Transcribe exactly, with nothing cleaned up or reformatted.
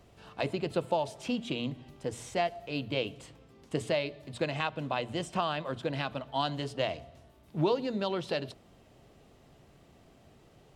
I think it's a false teaching to set a date, to say it's going to happen by this time or it's going to happen on this day. William Miller said it's